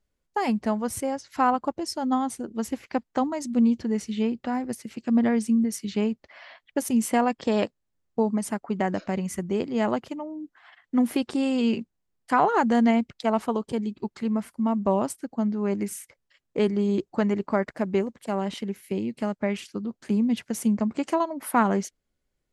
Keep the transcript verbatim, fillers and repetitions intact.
Tá, então você fala com a pessoa, nossa, você fica tão mais bonito desse jeito, ai, você fica melhorzinho desse jeito. Tipo assim, se ela quer começar a cuidar da aparência dele, ela que não, não fique calada, né? Porque ela falou que ele, o clima fica uma bosta quando eles, ele, quando ele corta o cabelo, porque ela acha ele feio, que ela perde todo o clima, tipo assim, então por que que ela não fala isso?